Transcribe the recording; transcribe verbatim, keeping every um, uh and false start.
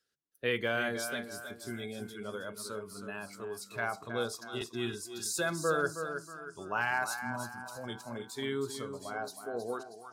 Hey guys, hey guys, thanks for tuning in to another episode of The Naturalist Capitalist. It is December, the last month of twenty twenty-two, so the last four horses